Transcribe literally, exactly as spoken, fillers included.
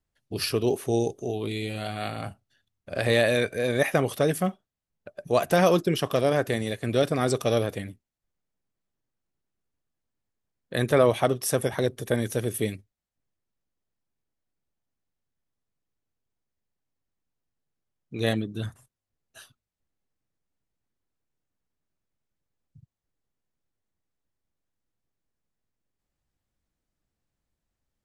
والشروق فوق و آه، هي الرحلة مختلفة. وقتها قلت مش هكررها تاني، لكن دلوقتي انا عايز اكررها تاني. انت لو حابب تسافر حاجة تانية تسافر فين؟ جامد ده.